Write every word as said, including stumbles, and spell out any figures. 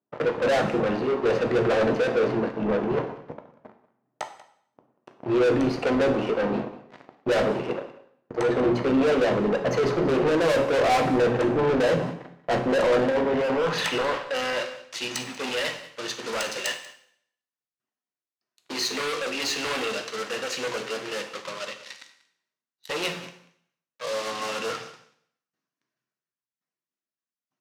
Kira-kira आपकी जैसा भी अप्लाई होना चाहिए वैसे मैं समझाऊंगी. ये अभी इसके अंदर दिखेगा नहीं, यहाँ दिखेगा तो इसको नीचे लिया या बोलेगा. अच्छा इसको देखना ना तो आप नेटवर्क में जाए, अपने ऑनलाइन में जो है वो स्लो थ्री जी बी पे लिया है और इसको दोबारा चलाएं. ये स्लो अब ये स्लो लेगा, थोड़ा डेटा स्लो करते हैं नेटवर्क हमारे. सही है. और